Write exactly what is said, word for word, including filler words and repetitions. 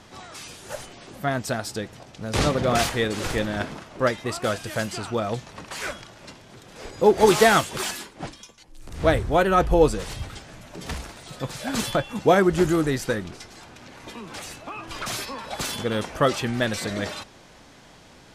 Fantastic. There's another guy up here that we can uh, break this guy's defense as well. Oh, oh, he's down! Wait, why did I pause it? why, why would you do these things? I'm going to approach him menacingly.